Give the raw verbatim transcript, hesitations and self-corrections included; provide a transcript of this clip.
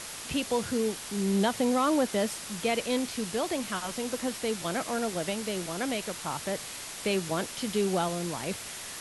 people who, nothing wrong with this, get into building housing because they want to earn a living, they want to make a profit, they want to do well in life.